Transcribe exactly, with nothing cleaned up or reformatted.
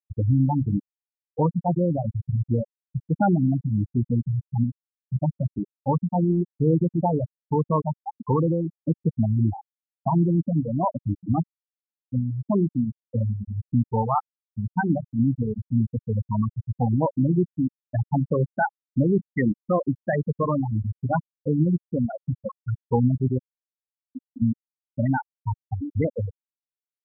ごふん番組、大阪芸大と関係、たくさんの皆さんに聞いていただくため、私たち大阪芸術大学高等学科ゴールデン X のメンバー、番組宣伝を行います。えー、本日の、えー、進行は、さんがつにじゅういちにち放送の脚本を野口が担当した野口くんといきたいところなんですが、えー、野口くんはちょっと同じで、それがあったので、